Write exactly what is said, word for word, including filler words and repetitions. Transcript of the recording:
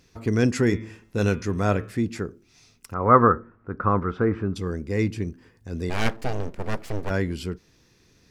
documentary than a dramatic feature. However, the conversations are engaging and the acting and production values are